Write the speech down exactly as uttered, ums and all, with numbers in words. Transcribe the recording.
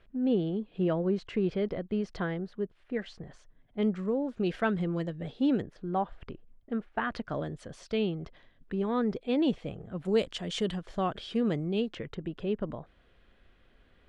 Me he always treated at these times with fierceness, and drove me from him with a vehemence lofty, emphatical, and sustained, beyond anything of which I should have thought human nature to be capable.